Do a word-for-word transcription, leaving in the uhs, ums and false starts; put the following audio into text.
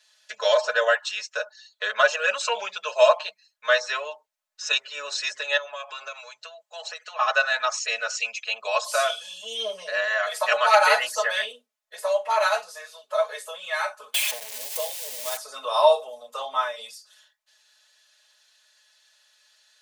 que gosta, né, o artista. Eu imagino, eu não sou muito do rock, mas eu sei que o System é uma banda muito conceituada, né, na cena, assim, de quem gosta. Sim, é, eles estavam é uma parados também. Né? Eles estavam parados, eles não tavam, eles estão em ato, tipo, não estão mais fazendo álbum, não estão mais...